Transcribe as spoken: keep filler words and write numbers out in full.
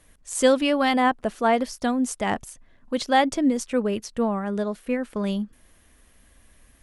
Sylvia went up the flight of stone steps, which led to Mister Waite's door a little fearfully.